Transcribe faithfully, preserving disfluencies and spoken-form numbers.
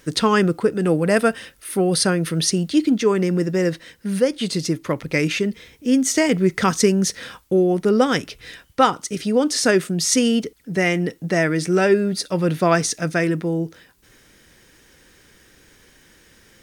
the time, equipment or whatever for sowing from seed, you can join in with a bit of vegetative propagation instead with cuttings or the like. But if you want to sow from seed, then there is loads of advice available